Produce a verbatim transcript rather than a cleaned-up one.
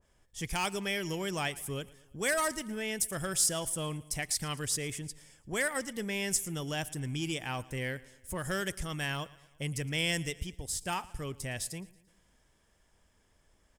Chicago Mayor Lori Lightfoot, where are the demands for her cell phone text conversations? Where are the demands from the left and the media out there for her to come out and demand that people stop protesting?